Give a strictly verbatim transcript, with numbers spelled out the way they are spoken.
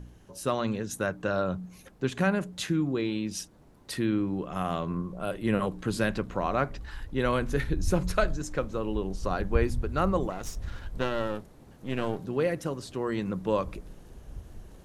selling is that uh, there's kind of two ways to um, uh, you know, present a product, you know, and to, sometimes this comes out a little sideways, but nonetheless, the you know the way I tell the story in the book